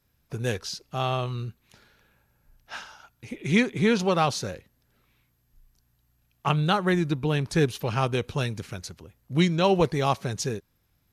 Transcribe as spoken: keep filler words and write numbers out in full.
the Knicks. Um, here, here's what I'll say. I'm not ready to blame Tibbs for how they're playing defensively. We know what the offense is.